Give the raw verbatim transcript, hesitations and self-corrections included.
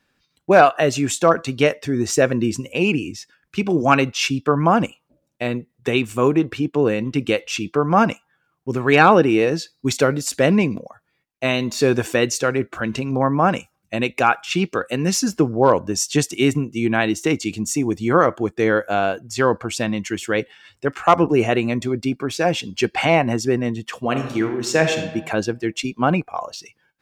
Well, as you start to get through the seventies and eighties, people wanted cheaper money, and they voted people in to get cheaper money. Well, the reality is we started spending more. And so the Fed started printing more money and it got cheaper. And this is the world. This just isn't the United States. You can see with Europe, with their uh, zero percent interest rate, they're probably heading into a deep recession. Japan has been into a twenty-year recession because of their cheap money policy.